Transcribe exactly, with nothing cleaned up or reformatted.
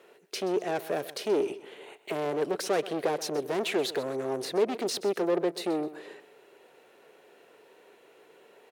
T F F T. And it looks like you've got some adventures going on. So maybe you can speak a little bit to